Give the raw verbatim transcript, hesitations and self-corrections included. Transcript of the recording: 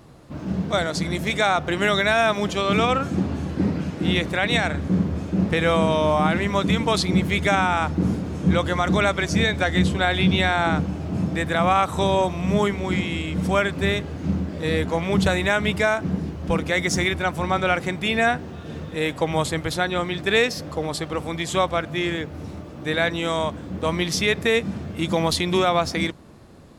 Bueno, significa primero que nada mucho dolor y extrañar, pero al mismo tiempo significa lo que marcó la presidenta, que es una línea de trabajo muy muy fuerte, eh, con mucha dinámica, porque hay que seguir transformando la Argentina, eh, como se empezó en el año dos mil tres, como se profundizó a partir del año dos mil siete y como sin duda va a seguir.